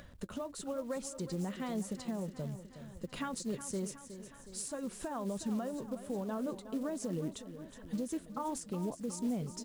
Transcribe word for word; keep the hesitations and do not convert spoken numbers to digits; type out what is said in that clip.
The clogs were arrested in the hands that held them. The countenances so fell not a moment before now looked irresolute, and as if asking what this meant.